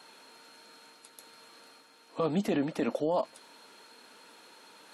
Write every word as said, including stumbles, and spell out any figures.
うわ、見てる見てる、怖っ。